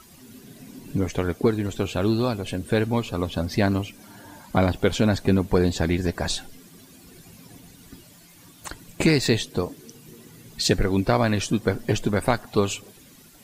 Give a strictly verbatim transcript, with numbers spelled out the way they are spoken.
Nuestro recuerdo y nuestro saludo a los enfermos, a los ancianos, a las personas que no pueden salir de casa. ¿Qué es esto?, se preguntaban estupe, estupefactos